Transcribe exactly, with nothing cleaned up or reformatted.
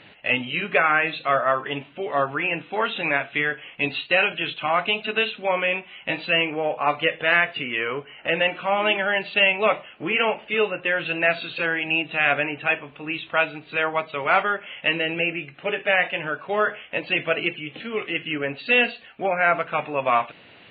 And you guys are, are, infor are reinforcing that fear instead of just talking to this woman and saying, well, I'll get back to you, and then calling her and saying, look, we don't feel that there's a necessary need to have any type of police presence there whatsoever, and then maybe put it back in her court and say, but if you, to, if you insist, we'll have a couple of officers.